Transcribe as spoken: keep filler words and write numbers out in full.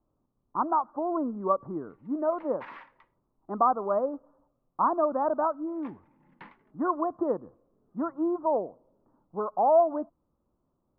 I'm not fooling you up here. You know this. And by the way, I know that about you. You're wicked. You're evil. We're all wicked.